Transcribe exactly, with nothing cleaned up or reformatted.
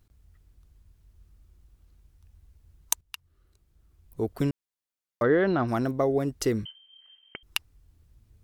Okun ɔyere na hɔn ba wɔ ntam.